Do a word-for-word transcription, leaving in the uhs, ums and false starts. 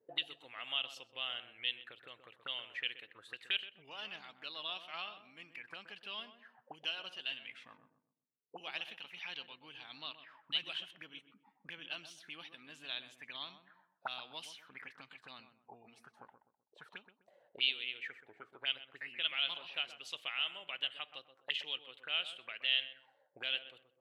محدثكم عمار الصبان من كرتون كرتون وشركة مستدفر، وأنا عبد الله رافعة من كرتون كرتون ودائرة الأنيميشن. وعلى فكرة في حاجة بقولها عمار، أنا شفت قبل قبل أمس في واحدة منزلة على الإنستغرام آه وصف لكرتون كرتون ومستدفر، شفته؟ ايوه ايوه شفته شفته كانت بتتكلم على البودكاست بصفة عامة، وبعدين حطت ايش هو البودكاست، وبعدين قالت